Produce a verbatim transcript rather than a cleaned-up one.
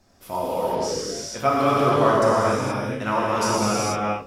followers. If I'm going through a hard time and I want to listen to